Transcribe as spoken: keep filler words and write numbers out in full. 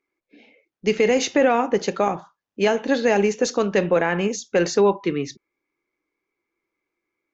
Difereix però de Txékhov i altres realistes contemporanis pel seu optimisme.